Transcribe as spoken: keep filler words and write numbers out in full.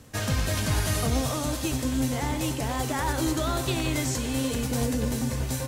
大きく何かが動き出してる